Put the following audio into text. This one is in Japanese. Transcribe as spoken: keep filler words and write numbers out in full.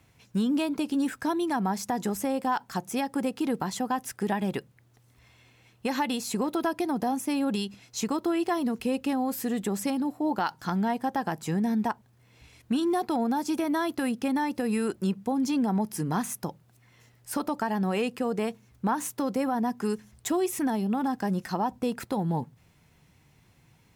人間的に深みが増した女性が活躍できる場所が作られる。やはり仕事だけの男性より仕事以外の経験をする女性の方が考え方が柔軟だ。みんなと同じでないといけないという日本人が持つマスト。外からの影響でマストではなくチョイスな世の中に変わっていくと思う。